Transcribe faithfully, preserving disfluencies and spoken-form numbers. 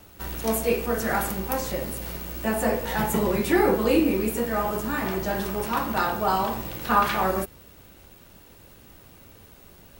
well, state courts are asking questions. That's a, absolutely true. Believe me, we sit there all the time. The judges will talk about, well, how far was